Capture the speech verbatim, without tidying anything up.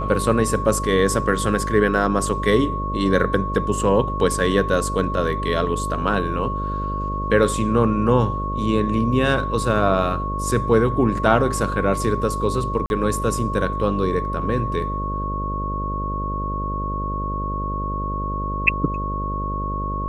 persona y sepas que esa persona escribe nada más ok y de repente te puso ok, pues ahí ya te das cuenta de que algo está mal, ¿no? Pero si no, no. Y en línea, o sea, se puede ocultar o exagerar ciertas cosas porque no estás interactuando directamente.